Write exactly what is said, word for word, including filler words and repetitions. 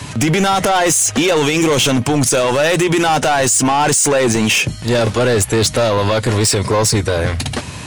Dibinātājs ielu vingrošana punkts L V, dibinātājs Māris Slēdziņš. Jā, pareizi, tieši tā, labvakar visiem klausītājiem.